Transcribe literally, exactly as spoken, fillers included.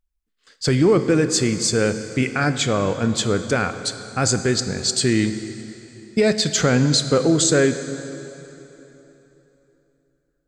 So your ability to be agile and to adapt as a business to, yeah, to trends, but also